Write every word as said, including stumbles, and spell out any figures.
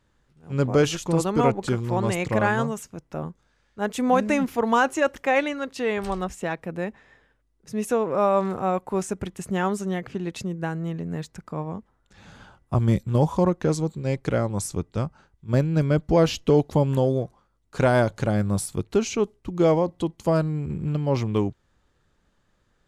Не беше конспиративно да настроена. Не е края на света. Значи моята информация така или иначе има навсякъде. В смисъл, а, ако се притеснявам за някакви лични данни или нещо такова. Ами, много хора казват, не е края на света. Мен не ме плаши толкова много края край на света, защото тогава то това е, не можем да го...